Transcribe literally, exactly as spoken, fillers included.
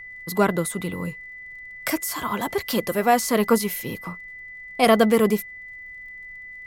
Sguardo su di lui. Cazzarola, perché doveva essere così figo? Era davvero difficile.